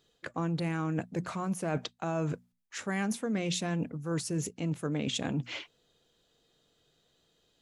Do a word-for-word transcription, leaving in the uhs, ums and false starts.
on down the concept of transformation versus information.